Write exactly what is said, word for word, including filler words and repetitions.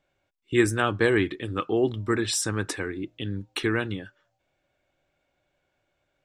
He is now buried in the Old British Cemetery in Kyrenia.